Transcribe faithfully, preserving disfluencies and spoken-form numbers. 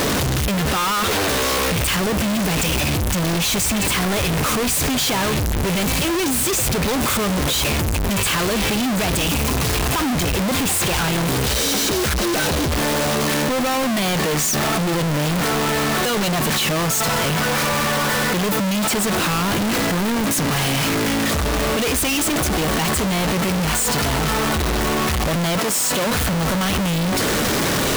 In the bar, Nutella be ready. Delicious Nutella in crispy shell with an irresistible crunch. Nutella be ready. Find it in the biscuit aisle. We're all neighbours, you and me, though we never chose to be. We live metres apart and worlds away. But it's easy to be a better neighbour than yesterday. When neighbours stuff another might need.